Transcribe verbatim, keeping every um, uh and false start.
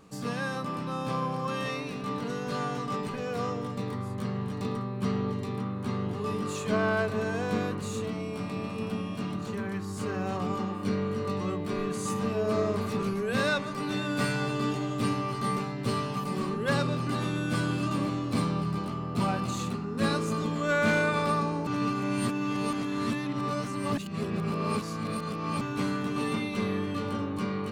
Try to change yourself, but we're still forever blue, forever blue, watching as the world it was motionless.